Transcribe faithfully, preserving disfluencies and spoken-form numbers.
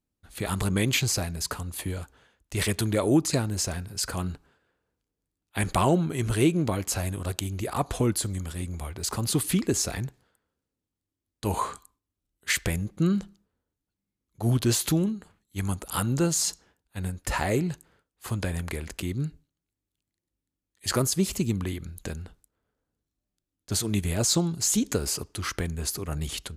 für andere Menschen sein, es kann für die Rettung der Ozeane sein, es kann ein Baum im Regenwald sein oder gegen die Abholzung im Regenwald. Es kann so vieles sein. Doch spenden, Gutes tun, jemand anders einen Teil von deinem Geld geben, ist ganz wichtig im Leben, denn das Universum sieht das, ob du spendest oder nicht. Und